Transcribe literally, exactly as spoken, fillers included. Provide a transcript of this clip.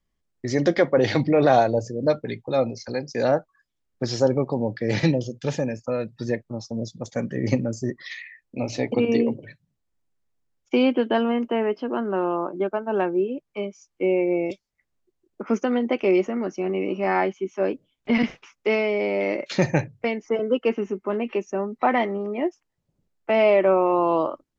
Y siento que, por ejemplo, la, la segunda película donde sale ansiedad, pues es algo como que nosotros en esta edad, pues ya conocemos bastante bien, no sé, no sé contigo, Sí, por ejemplo. sí, totalmente. De hecho, cuando yo cuando la vi, este, justamente que vi esa emoción y dije, ay, sí soy, este, pensé en de que se supone que son para niños, pero